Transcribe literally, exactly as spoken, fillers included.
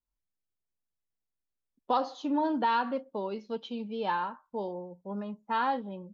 Posso te mandar depois, vou te enviar por, por mensagem